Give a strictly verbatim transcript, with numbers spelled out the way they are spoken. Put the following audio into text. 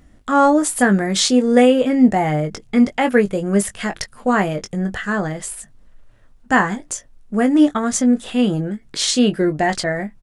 All summer she lay in bed, and everything was kept quiet in the palace. But when the autumn came, she grew better.